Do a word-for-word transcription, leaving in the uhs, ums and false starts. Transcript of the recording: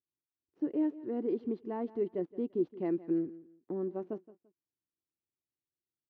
Zuerst werde ich mich gleich durch das Dickicht kämpfen. Und was das